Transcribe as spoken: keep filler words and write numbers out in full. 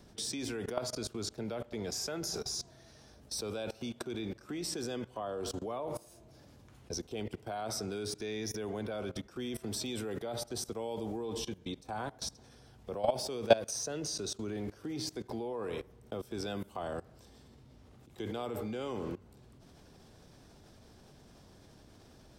Caesar Augustus was conducting a census so that he could increase his empire's wealth. As it came to pass in those days, there went out a decree from Caesar Augustus that all the world should be taxed, but also that census would increase the glory of his empire. He could not have known